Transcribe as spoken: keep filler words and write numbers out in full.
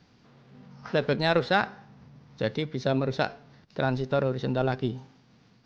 Flatbacknya rusak, jadi bisa merusak transistor horizontal lagi.